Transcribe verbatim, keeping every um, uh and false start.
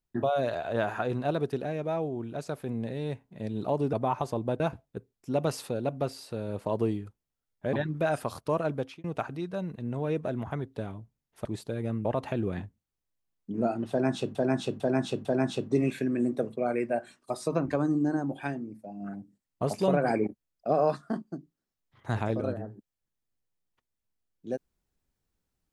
بقى انقلبت الآية بقى، وللأسف إن إيه القاضي ده بقى حصل بقى ده اتلبس في لبس في قضية. عرفان بقى، فاختار الباتشينو تحديدا إن هو يبقى المحامي بتاعه. فتويستاية جامدة، حوارات حلوة يعني. لا انا فعلا شد فعلا شد فعلا شد فعلا شدني الفيلم اللي انت بتقول عليه ده، خاصة كمان ان انا محامي ف أصلا. هتفرج عليه. اه اه. حلوة هتفرج دي. عليه. لا